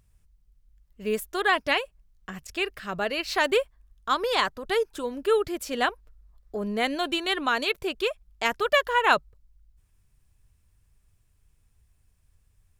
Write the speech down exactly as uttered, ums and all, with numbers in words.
রেস্তোরাঁটায় আজকের খাবারের স্বাদে আমি এতটাই চমকে উঠেছিলাম! অন্যান্য দিনের মানের থেকে এতটা খারাপ!